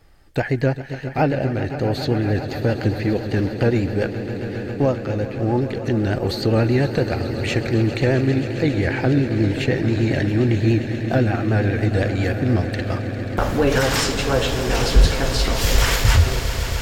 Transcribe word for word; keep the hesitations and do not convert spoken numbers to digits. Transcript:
متحدة على أمل التوصل إلى اتفاق في وقت قريب. وقالت وونغ إن أستراليا تدعم بشكل كامل أي حل من شأنه أن ينهي الأعمال العدائية في المنطقة.